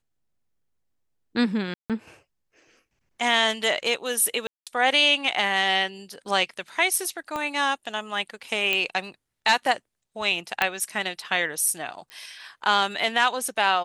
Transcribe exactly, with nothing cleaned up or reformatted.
Mm-hmm. And it was it was spreading, and like the prices were going up, and I'm like, okay, I'm at that point I was kind of tired of snow. Um, and that was about